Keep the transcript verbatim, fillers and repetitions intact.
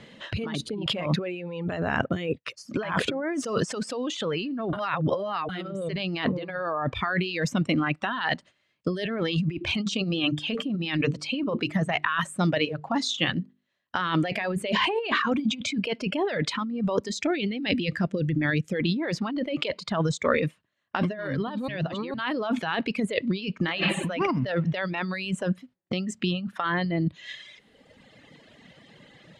Pinched and kicked. What do you mean by that? Like, like afterwards? So, so socially, you know, wow, wow, I'm oh. sitting at dinner or a party or something like that. Literally, he'd be pinching me and kicking me under the table because I asked somebody a question. Um, like I would say, hey, how did you two get together? Tell me about the story. And they might be a couple who'd been married thirty years. When do they get to tell the story of, of their love? Mm-hmm. And I love that because it reignites like mm-hmm. their, their memories of things being fun. And